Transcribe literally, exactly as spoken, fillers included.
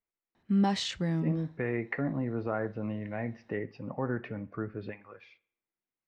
Mushroom. Xing Bei currently resides in the United States in order to improve his English.